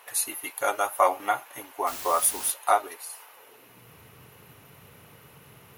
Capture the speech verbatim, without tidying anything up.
especifica la fauna en cuanto a sus aves.